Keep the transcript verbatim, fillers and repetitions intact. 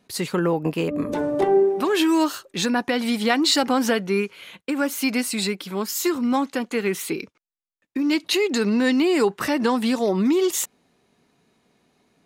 Psychologen geben. Bonjour, je m'appelle Viviane Chabanzadeh et voici des sujets qui vont sûrement t'intéresser. Une étude menée auprès d'environ mille